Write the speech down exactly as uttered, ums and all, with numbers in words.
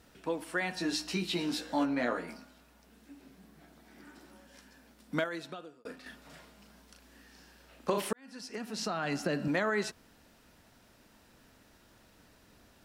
Pope Francis' teachings on Mary. Mary's motherhood. Pope Francis emphasized that Mary's